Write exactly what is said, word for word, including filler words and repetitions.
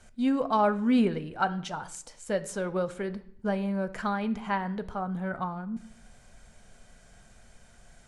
You are really unjust, said Sir Wilfrid, laying a kind hand upon her arm.